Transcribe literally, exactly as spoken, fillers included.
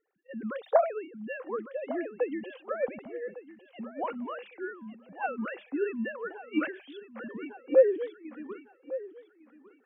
And the mycelium network that you're, that you're describing here is one mushroom. One mycelium network.